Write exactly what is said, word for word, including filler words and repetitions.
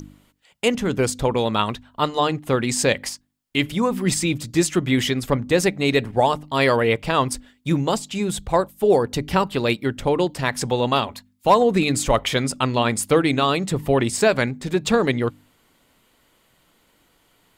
Enter this total amount on line thirty-six. If you have received distributions from designated Roth I R A accounts, you must use Part four to calculate your total taxable amount. Follow the instructions on lines thirty-nine to forty-seven to determine your